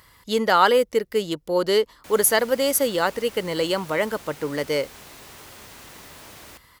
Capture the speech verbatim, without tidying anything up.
இந்த ஆலயத்திற்கு இப்போது ஒரு சர்வதேச யாத்ரீக நிலையம் வழங்கப்பட்டுள்ளது.